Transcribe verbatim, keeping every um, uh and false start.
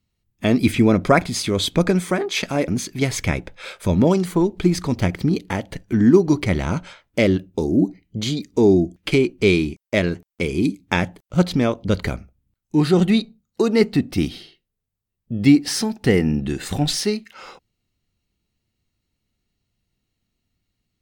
And if you want to practice your spoken French, I am via Skype. For more info, please contact me at logokala, L O G O K A L A, at hotmail dot com. Aujourd'hui, honnêteté. Des centaines de Français